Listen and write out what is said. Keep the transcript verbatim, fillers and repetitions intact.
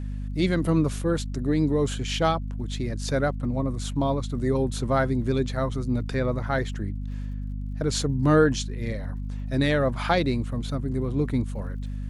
Even from the first, the greengrocer's shop, which he had set up in one of the smallest of the old surviving village houses in the tail of the high street, had a submerged air, an air of hiding from something that was looking for it.